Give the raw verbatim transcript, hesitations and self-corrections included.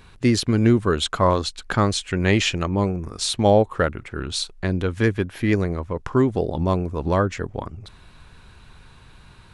These maneuvers caused consternation among the small creditors and a vivid feeling of approval among the larger ones.